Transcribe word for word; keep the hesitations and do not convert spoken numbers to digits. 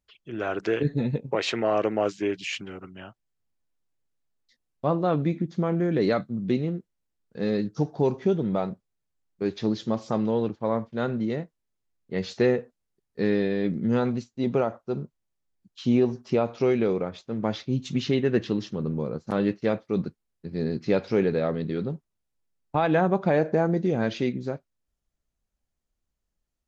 İleride başım ağrımaz diye düşünüyorum ya. Vallahi büyük ihtimalle öyle. Ya benim e, çok korkuyordum ben. Böyle çalışmazsam ne olur falan filan diye. Ya işte e, mühendisliği bıraktım. İki yıl tiyatroyla uğraştım. Başka hiçbir şeyde de çalışmadım bu arada. Sadece tiyatro, e, tiyatroyla devam ediyordum. Hala bak hayat devam ediyor. Her şey güzel.